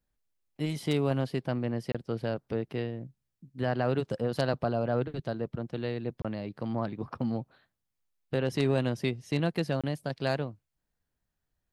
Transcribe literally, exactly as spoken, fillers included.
Y sí, bueno, sí, también es cierto, o sea, puede que ya la bruta, o sea, la palabra brutal de pronto le, le pone ahí como algo como, pero sí, bueno, sí, sino que sea honesta, claro.